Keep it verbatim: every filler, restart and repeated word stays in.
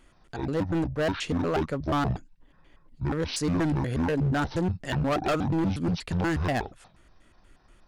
I live in the brush here like a vine. Never seen or heard nothing, and what other amusements can I have?